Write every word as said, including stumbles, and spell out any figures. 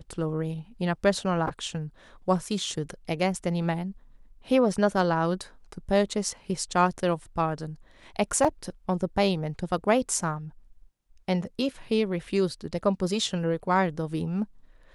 Lowry in a personal action was issued against any man, he was not allowed to purchase his charter of pardon, except on the payment of a great sum, and if he refused the composition required of him,